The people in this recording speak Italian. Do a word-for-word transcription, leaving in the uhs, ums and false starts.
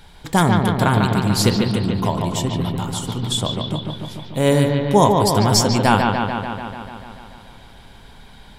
Tanto tramite l'inserimento di un codice, di una password di solito, eh, può questa massa di dati